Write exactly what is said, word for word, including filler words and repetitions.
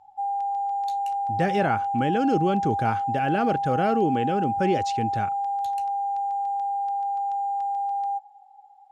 Da'ira mai launin ruwan toka da alamar tauraro mai launin fari a cikinta.